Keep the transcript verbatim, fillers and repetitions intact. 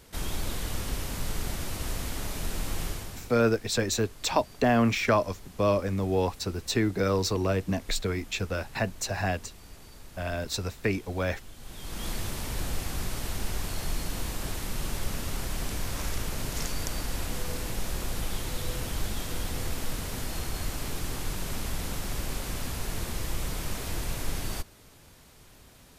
Further, so it's a top-down shot of the boat in the water. The two girls are laid next to each other, head to head, uh, so the feet away.